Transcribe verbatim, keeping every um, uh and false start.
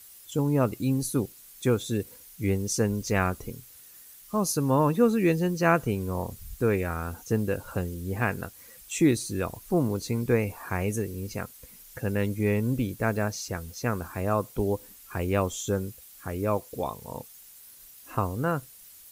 重要的因素就是原生家庭。哦，什么又是原生家庭哦？对啊，真的很遗憾啊。确实哦，父母亲对孩子的影响可能远比大家想象的还要多，还要深，还要广哦。好，那